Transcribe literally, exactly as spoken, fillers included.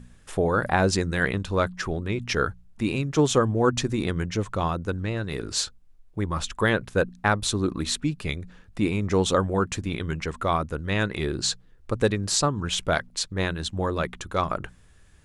For, as in their intellectual nature, the angels are more to the image of God than man is, we must grant that, absolutely speaking, the angels are more to the image of God than man is, but that in some respects man is more like to God.